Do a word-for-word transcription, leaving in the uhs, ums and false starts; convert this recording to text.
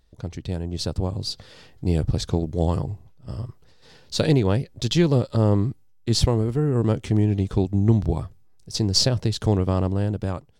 country town in New South Wales near a place called Wyong. Um, so anyway, Djula um, is from a very remote community called Numbwa. It's in the southeast corner of Arnhem Land, about